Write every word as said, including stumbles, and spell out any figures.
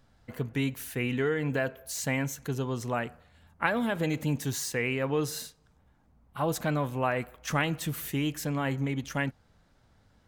like a big failure in that sense, because I was like, I don't have anything to say. I was, I was kind of like trying to fix and like maybe trying